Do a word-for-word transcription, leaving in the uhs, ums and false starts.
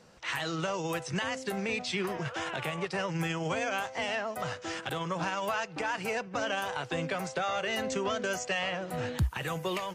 Hello, it's nice to meet you. Can you tell me where I am? I don't know how I got here, but I, I think I'm starting to understand. I don't belong